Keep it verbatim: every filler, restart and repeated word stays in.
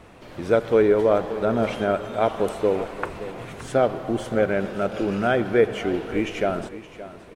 I zato je ova današnja apostol sav usmeren na tu najveću hrišćansku